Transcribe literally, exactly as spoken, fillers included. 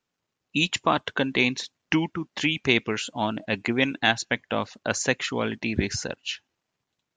Each part contains two to three papers on a given aspect of asexuality research.